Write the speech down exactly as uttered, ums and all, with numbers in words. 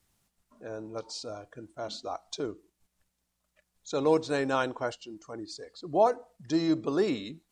And let's uh, confess that too. So Lord's Day nine, question twenty-six. What do you believe